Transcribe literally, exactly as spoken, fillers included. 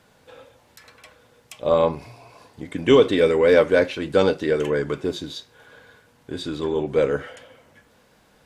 Um, you can do it the other way. I've actually done it the other way, but this is this is a little better.